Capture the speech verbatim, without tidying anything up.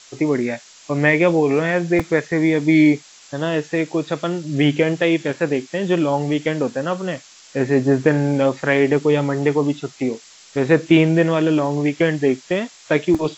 बहुत ही बढ़िया है। और मैं क्या बोल रहा हूँ यार, देख वैसे भी अभी है ना, ऐसे कुछ अपन वीकेंड टाइप ऐसे देखते हैं, जो लॉन्ग वीकेंड होते हैं ना अपने, ऐसे जिस दिन फ्राइडे को या मंडे को भी छुट्टी हो, वैसे तीन दिन वाले लॉन्ग वीकेंड देखते हैं, ताकि उस